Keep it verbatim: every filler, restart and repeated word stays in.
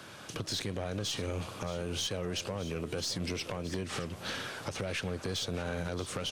put this game behind us, you know, uh, see how we respond. You know, the best teams respond good from a thrashing like this, and I, I look for us